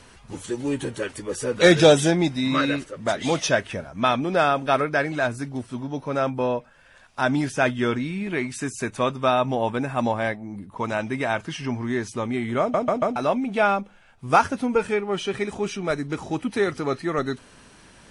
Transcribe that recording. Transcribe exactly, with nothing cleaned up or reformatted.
گفتگویتون ترتیب اصلا داره. اجازه میدی؟ بله متشکرم، ممنونم. قرار در این لحظه گفتگو بکنم با امیر سیاری، رئیس ستاد و معاون هماهنگ کننده ارتش جمهوری اسلامی ایران. سلام میگم، وقتتون بخیر باشه، خیلی خوش اومدید به خطوط ارتباطی رادیو